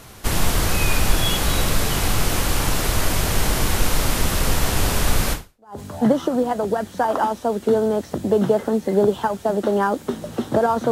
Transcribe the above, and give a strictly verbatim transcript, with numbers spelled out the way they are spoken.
This year we have a website also, which really makes a big difference. It really helps everything out. But also